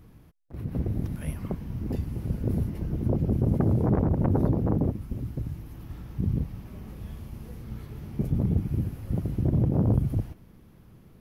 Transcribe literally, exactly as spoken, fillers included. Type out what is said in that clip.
Bam.